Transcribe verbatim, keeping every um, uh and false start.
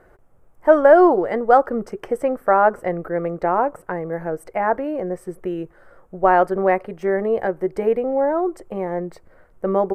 Hello, and welcome to Kissing Frogs and Grooming Dogs. I am your host, Abby, and this is the wild and wacky journey of the dating world and the mobile